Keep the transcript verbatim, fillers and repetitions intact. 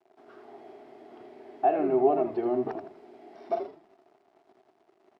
I don't know what I'm doing, but